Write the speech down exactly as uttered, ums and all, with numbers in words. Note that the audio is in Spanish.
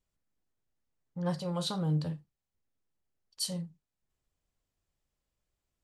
lastimosamente. Sí.